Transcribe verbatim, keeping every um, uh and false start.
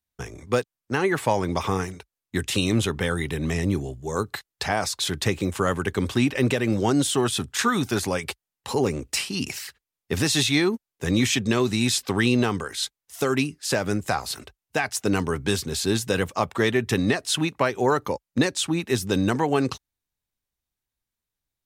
But now you're falling behind. Your teams are buried in manual work, tasks are taking forever to complete, and getting one source of truth is like pulling teeth. If this is you, then you should know these three numbers. thirty-seven thousand. That's the number of businesses that have upgraded to NetSuite by Oracle. NetSuite is the number one... Cl-